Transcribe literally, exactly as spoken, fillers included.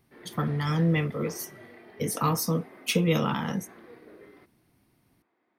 from non-members is also trivialized.